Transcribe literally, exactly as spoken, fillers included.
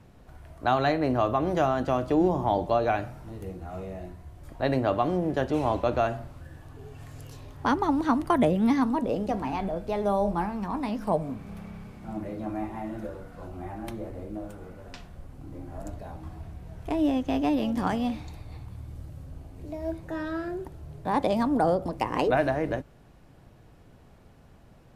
Đâu lấy điện thoại bấm cho cho chú Hồ coi coi. Lấy điện thoại lấy điện thoại bấm cho chú Hồ coi coi. Bấm không không có điện, không có điện cho mẹ được Zalo mà nó nhỏ này khùng. Không điện cho mẹ hai nó được, còn mẹ nó giờ điện nó điện thoại nó cầm. Cái cái cái điện thoại được con. Đó điện không được mà cãi. Đấy đấy đấy.